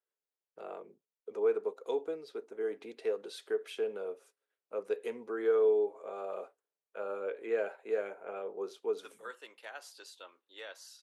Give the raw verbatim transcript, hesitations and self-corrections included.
Um, the way the book opens with the very detailed description of of the embryo, uh, uh, yeah, yeah, uh, was was the birthing caste system. Yes,